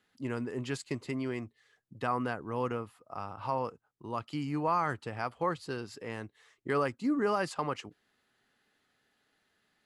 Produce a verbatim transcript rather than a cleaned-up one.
you know, and, and just continuing down that road of uh, how lucky you are to have horses. And you're like, do you realize how much